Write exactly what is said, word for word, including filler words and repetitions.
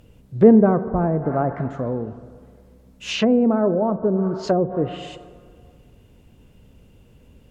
Bend our pride to thy control. Shame our wanton, selfish